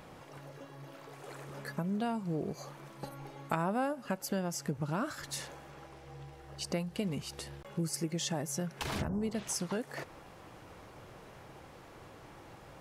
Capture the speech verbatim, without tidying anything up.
Kann da hoch. Aber hat es mir was gebracht? Ich denke nicht. Gruselige Scheiße. Dann wieder zurück.